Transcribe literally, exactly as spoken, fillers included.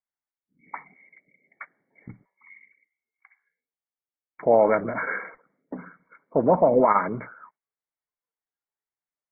พอกันนะผมว่าของหวาน